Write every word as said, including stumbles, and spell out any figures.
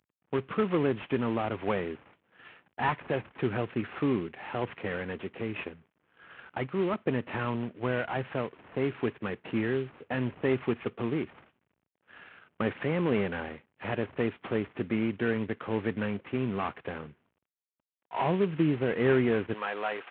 We're privileged in a lot of ways. Access to healthy food, healthcare, and education. I grew up in a town where I felt safe with my peers and safe with the police. My family and I had a safe place to be during the COVID nineteen lockdown. All of these are areas in my life